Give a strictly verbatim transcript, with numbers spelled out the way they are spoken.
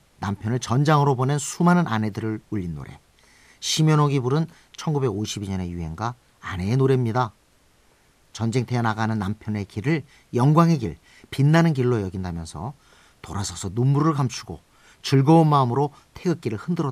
남편을 전장으로 보낸 수많은 아내들을 울린 노래. 심연옥이 부른 천구백오십이 년의 유행가 아내의 노래입니다. 전쟁터에 나가는 남편의 길을 영광의 길, 빛나는 길로 여긴다면서 돌아서서 눈물을 감추고 즐거운 마음으로 태극기를 흔들었다.